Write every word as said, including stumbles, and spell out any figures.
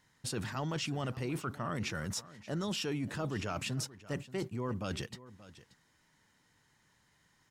of how much you want to pay for car insurance, and they'll show you coverage options that fit your budget.